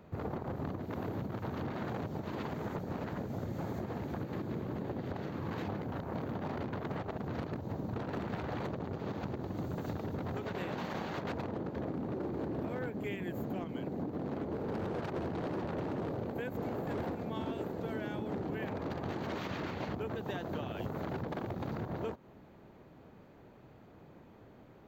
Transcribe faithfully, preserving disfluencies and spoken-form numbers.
Is coming. fifty, sixty miles per hour wind. Look at that, guys. Look.